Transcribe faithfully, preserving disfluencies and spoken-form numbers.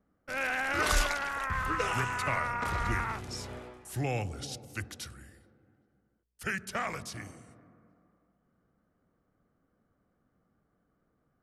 Riptile wins. Flawless victory. Fatality.